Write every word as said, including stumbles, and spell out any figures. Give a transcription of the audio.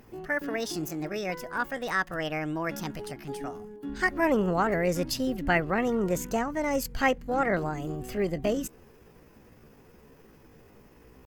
perforations in the rear to offer the operator more temperature control. Hot running water is achieved by running this galvanized pipe water line through the base